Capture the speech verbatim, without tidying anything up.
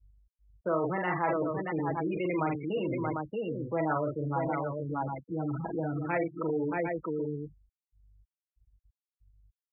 So when I had those feelings, even in my teens, in my teens, when I was in my, I was in like young, young high school, high school.